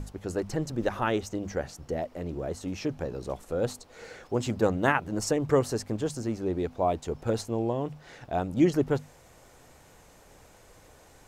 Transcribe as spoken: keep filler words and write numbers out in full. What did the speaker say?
because they tend to be the highest interest debt anyway, so you should pay those off first. Once you've done that, then the same process can just as easily be applied to a personal loan. Um, usually